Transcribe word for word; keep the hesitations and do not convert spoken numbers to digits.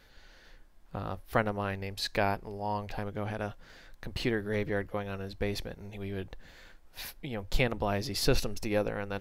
Uh, a friend of mine named Scott a long time ago had a computer graveyard going on in his basement, and we would, you know, cannibalize these systems together and then